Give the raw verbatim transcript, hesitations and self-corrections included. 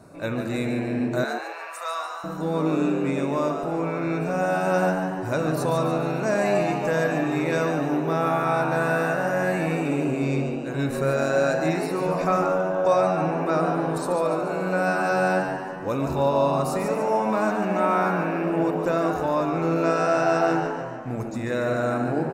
ألغم أنف الظلم وقلها هل صليت اليوم علي الفائز حقا من صلى والخاسر من عنه تخلى. موت يا